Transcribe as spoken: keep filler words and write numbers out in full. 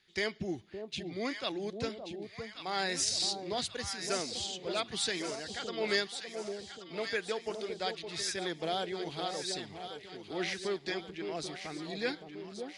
tempo de muita luta, mas nós precisamos olhar para o Senhor e a cada momento não perder a oportunidade de celebrar e honrar ao Senhor. Hoje foi o tempo de nós em família,